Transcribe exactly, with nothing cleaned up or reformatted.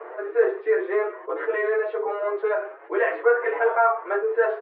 ما تنساش دير جيم وتخلي لنا شي كومونتير. ولا عجبتك الحلقه ما تنساش